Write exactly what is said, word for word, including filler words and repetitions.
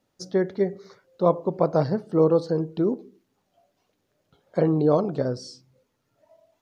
State के, तो आपको पता है fluorescent tube and neon gas.